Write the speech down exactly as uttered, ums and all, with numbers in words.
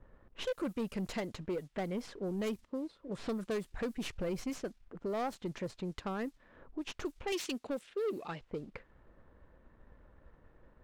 She could be content to be at Venice or Naples or some of those popish places at the last interesting time, which took place in Corfu, I think.